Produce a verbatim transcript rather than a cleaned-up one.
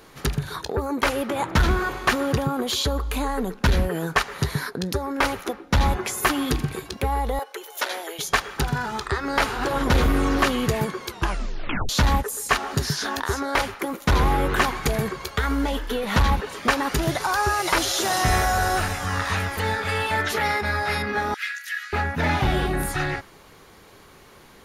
Well, baby, I put on a show kind of girl. Don't like the backseat, gotta be first. Oh, I'm like the ringleader. Shots, I'm like a firecracker. I make it hot when I put on a show. I feel the adrenaline move through my veins.